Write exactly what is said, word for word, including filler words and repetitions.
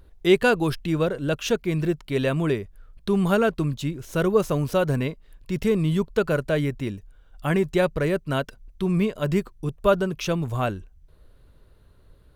एका गोष्टीवर लक्ष केंद्रित केल्यामुळे तुम्हाला तुमची सर्व संसाधने तिथे नियुक्त करता येतील आणि त्या प्रयत्नात तुम्ही अधिक उत्पादनक्षम व्हाल.